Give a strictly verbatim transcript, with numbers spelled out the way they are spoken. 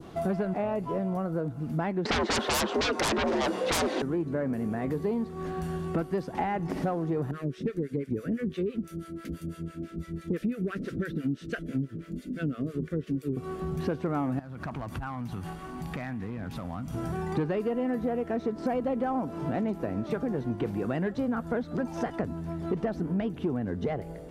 There's an ad in one of the magazines. I read very many magazines, but this ad tells you how sugar gave you energy. If you watch a person sitting, you know, the person who sits around and has a couple of pounds of candy or so on, do they get energetic? I should say they don't. Anything. Sugar doesn't give you energy, not for a split second. It doesn't make you energetic.